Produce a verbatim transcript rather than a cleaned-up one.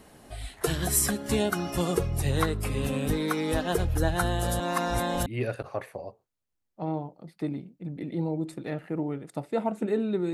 ايه اخر حرف اه اه قلت لي الاي موجود في الاخر و... طب في حرف ال